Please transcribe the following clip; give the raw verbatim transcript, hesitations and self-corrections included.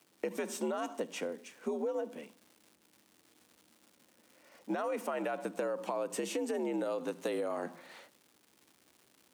If it's not the church, who will it be? Now we find out that there are politicians, and you know that they are